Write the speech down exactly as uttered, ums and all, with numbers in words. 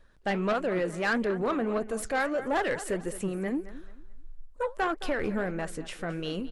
"Thy mother is yonder woman with the scarlet letter," said the seaman. "Wilt thou carry her a message from me?"